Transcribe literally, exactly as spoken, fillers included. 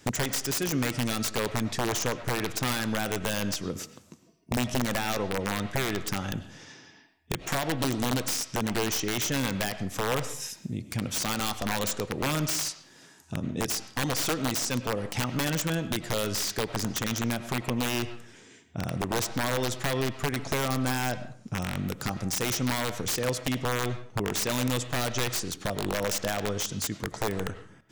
concentrates decision-making on scope into a short period of time rather than sort of leaking it out over a long period of time. It probably limits the negotiation and back and forth. You kind of sign off on all the scope at once. Um, it's almost certainly simpler account management because scope isn't changing that frequently. Uh, the risk model is probably pretty clear on that. Um, the compensation model for salespeople who are selling those projects is probably well established and super clear.